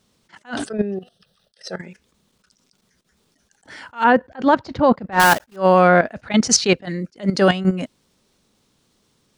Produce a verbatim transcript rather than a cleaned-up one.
Um, sorry. I'd, I'd love to talk about your apprenticeship and, and doing